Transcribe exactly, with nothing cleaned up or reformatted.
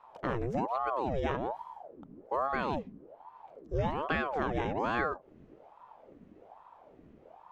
อ่านหนังสือพิมพ์กันดีหรือยังโอ้ยยังไม่อ่านข่าวใหญ่เลย